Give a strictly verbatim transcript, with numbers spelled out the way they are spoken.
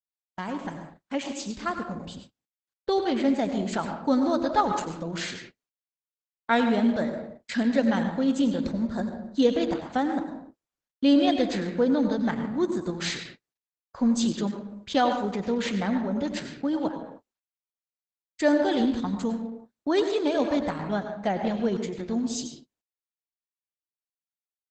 白矾还是其他的贡品，都被扔在地上，滚落的到处都是。而原本盛着满灰烬的铜盆也被打翻了，里面的纸灰弄得满屋子都是，空气中漂浮着都是难闻的纸灰味。整个灵堂中，唯一没有被打乱、改变位置的东西，